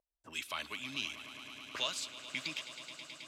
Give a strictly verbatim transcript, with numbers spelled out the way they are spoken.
until we find what you need. Plus, you can...